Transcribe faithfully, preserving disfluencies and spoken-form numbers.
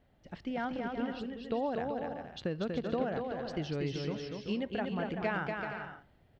Αυτοί οι άνθρωποι που είναι τώρα, στο εδώ και τώρα, στη ζωή σου, είναι πραγματικά